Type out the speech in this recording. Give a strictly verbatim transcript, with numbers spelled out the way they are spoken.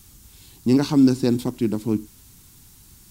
ñi nga xam ne seen facture dafa